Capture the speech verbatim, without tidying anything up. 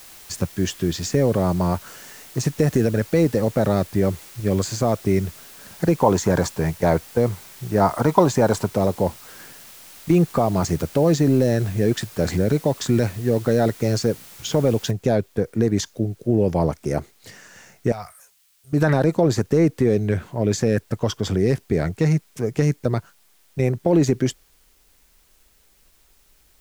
sitä pystyisi seuraamaan. Ja sitten tehtiin tämmöinen peiteoperaatio, jolla se saatiin rikollisjärjestöjen käyttöön. Ja rikollisjärjestöt alkoi vinkkaamaan siitä toisilleen ja yksittäisille rikoksille, jonka jälkeen se sovelluksen käyttö levisi kuin kulovalkea. Ja mitä nämä rikolliset ei tiennyt, oli se, että koska se oli F B I:n kehittämä, niin poliisi pystyi